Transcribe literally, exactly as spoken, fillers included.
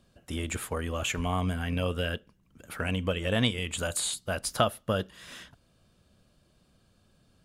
At the age of four, you lost your mom, and I know that for anybody at any age, that's that's tough. But